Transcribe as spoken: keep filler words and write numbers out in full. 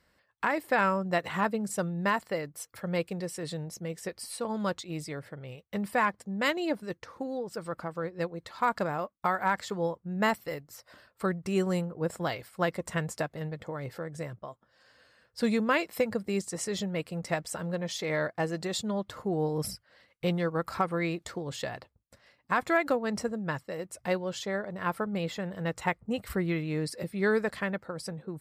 I found that having some methods for making decisions makes it so much easier for me. In fact, many of the tools of recovery that we talk about are actual methods for dealing with life, like a ten-step inventory, for example. So you might think of these decision-making tips I'm going to share as additional tools in your recovery tool shed. After I go into the methods, I will share an affirmation and a technique for you to use if you're the kind of person who